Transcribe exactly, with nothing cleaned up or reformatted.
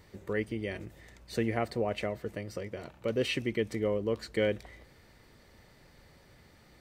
break again. So you have to watch out for things like that. But this should be good to go. It looks good.